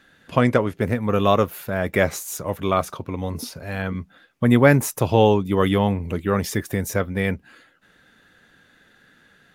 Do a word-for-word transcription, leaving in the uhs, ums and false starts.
point that we've been hitting with a lot of uh, guests over the last couple of months. Um, when you went to Hull, you were young, like you're only sixteen, seventeen.